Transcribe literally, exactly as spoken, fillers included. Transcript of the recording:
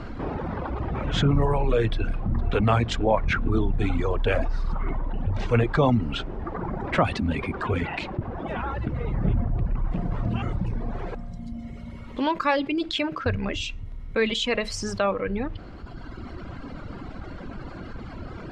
Sooner or later, the night's watch will be your death. When it comes, try to make it quick. Bunun kalbini kim kırmış? Böyle şerefsiz davranıyor.